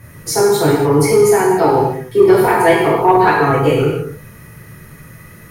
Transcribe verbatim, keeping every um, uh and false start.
深水埗青山道見到發仔哥哥拍內景